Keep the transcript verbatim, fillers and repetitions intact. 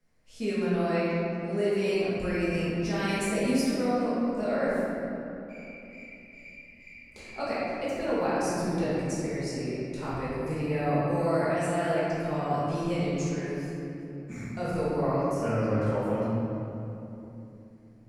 Humanoid, living, breathing giants that used to roam the, the earth. Okay, it's been a while since we've done a conspiracy topic video, or as I like to call, the hidden truth of the world. And as I call them,